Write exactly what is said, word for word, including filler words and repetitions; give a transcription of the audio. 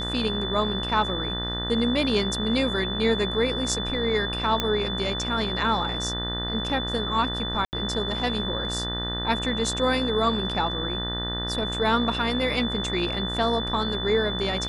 defeating the Roman cavalry, the Numidians maneuvered near the greatly superior cavalry of the Italian allies, and kept them occupied until the heavy horse, after destroying the Roman cavalry, swept round behind their infantry and fell upon the rear of the Italians.